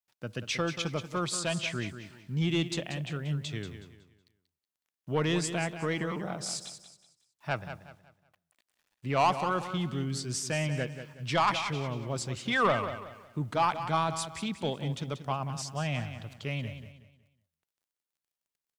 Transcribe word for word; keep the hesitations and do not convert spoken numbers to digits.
that the church of the first century needed to enter into. What is that greater rest? Heaven. The author of Hebrews is saying that Joshua was a hero who got God's people into the promised land of Canaan.